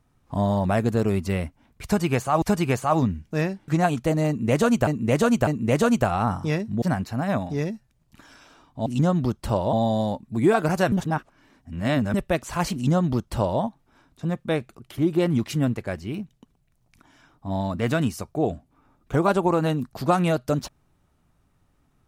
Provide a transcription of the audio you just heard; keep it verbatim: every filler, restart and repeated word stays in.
어, 말 그대로 이제 피터지게 싸우, 피터지게 싸운. 네. 그냥 이때는 내전이다, 내전이다, 내전이다. 예. 뭐진 않잖아요. 예. 어, 이 년부터 어, 뭐 요약을 하자면, 네, 천육백사십이 년부터 천육백 길게는 육십 년대까지 어, 내전이 있었고 결과적으로는 국왕이었던